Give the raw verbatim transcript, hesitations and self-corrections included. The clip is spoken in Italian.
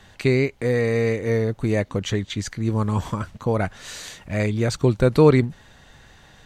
che eh, eh, qui ecco ci, ci scrivono ancora eh, gli ascoltatori.